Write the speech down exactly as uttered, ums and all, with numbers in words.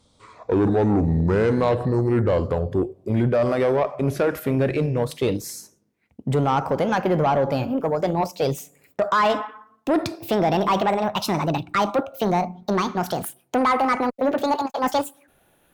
अगर मान लो मैं नाक में उंगली डालता हूं तो उंगली डालना क्या होगा, इंसर्ट फिंगर इन नोस्ट्रिल्स। जो नाक होते हैं, नाक के जो द्वार होते हैं, इनको बोलते हैं नोस्ट्रिल्स। तो आई पुट फिंगर, यानी आई के बाद मैंने एक्शन लगा दिया direct, I put finger in my nostrils. तुम डालते हो नाक में, you put finger in nostrils.